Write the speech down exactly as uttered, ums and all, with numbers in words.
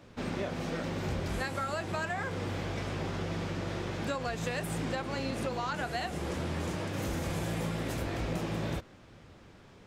Yeah, sure. That garlic butter, delicious. Definitely used a lot of it.